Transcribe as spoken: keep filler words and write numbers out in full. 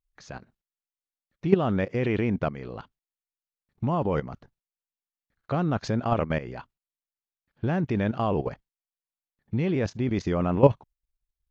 Tilanne eri rintamilla. Maavoimat. Kannaksen armeija. Läntinen alue. Neljäs divisioonan lohko.